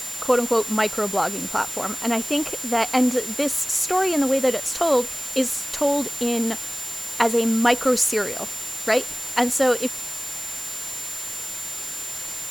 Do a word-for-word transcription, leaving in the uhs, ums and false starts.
quote-unquote microblogging platform. And I think that, and this story in the way that it's told is told in as a micro serial, right? And so if